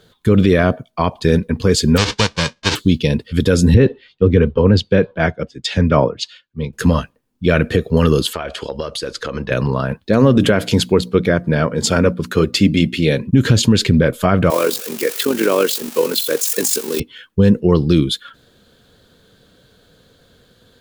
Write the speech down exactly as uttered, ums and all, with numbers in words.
Go to the app, opt in, and place a no-sweat bet this weekend. If it doesn't hit, you'll get a bonus bet back up to ten dollars. I mean, come on. You got to pick one of those five twelve upsets coming down the line. Download the DraftKings Sportsbook app now and sign up with code T B P N. New customers can bet five dollars and get two hundred dollars in bonus bets instantly, win or lose.